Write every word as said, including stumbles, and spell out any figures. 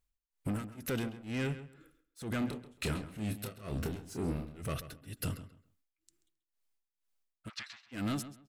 Och när han hittade ner såg han dockan flyta alldeles under vattenytan. Han tyckte genast